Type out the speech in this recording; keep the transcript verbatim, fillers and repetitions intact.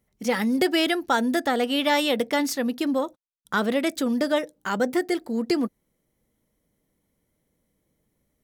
രണ്ടുപേരും പന്ത് തലകീഴായി എടുക്കാൻ ശ്രമിക്കുമ്പോ അവരുടെ ചുണ്ടുകൾ അബദ്ധത്തിൽ കൂട്ടിമുട്ടും.